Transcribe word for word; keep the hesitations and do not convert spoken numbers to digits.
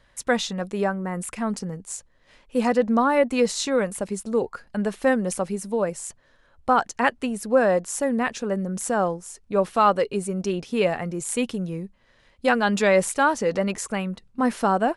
expression of the young man's countenance. He had admired the assurance of his look and the firmness of his voice, but at these words, so natural in themselves, "Your father is indeed here and is seeking you," young Andreas started and exclaimed, "My father?"